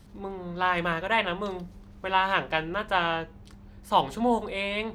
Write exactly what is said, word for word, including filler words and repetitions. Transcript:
มึงไลน์มาก็ได้นะมึงเวลาห่างกันน่าจะสองชั่วโมงเอง